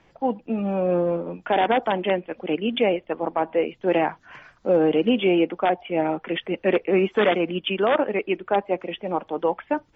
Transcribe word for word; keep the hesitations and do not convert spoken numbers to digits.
cu, care avea tangență cu religia. Este vorba de istoria religiei, educația creștin, istoria religiilor, educația creștin-ortodoxă.